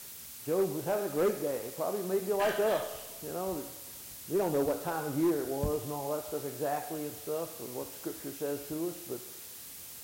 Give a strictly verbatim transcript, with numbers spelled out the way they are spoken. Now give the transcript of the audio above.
Job was having a great day, probably maybe like us, you know. We don't know what time of year it was and all that stuff exactly and stuff, and what Scripture says to us, but